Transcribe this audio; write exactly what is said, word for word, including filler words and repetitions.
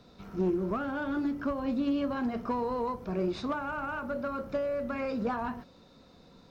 Іванко, Іванко, прийшла б до тебе я.